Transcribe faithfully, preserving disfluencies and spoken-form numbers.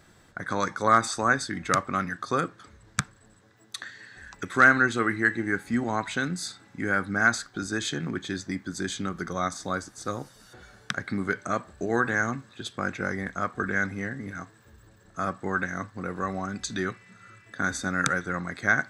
I call it glass slice, so you drop it on your clip. The parameters over here give you a few options. You have mask position, which is the position of the glass slice itself. I can move it up or down just by dragging it up or down here, you know, up or down, whatever I want it to do. Kind of center it right there on my cat.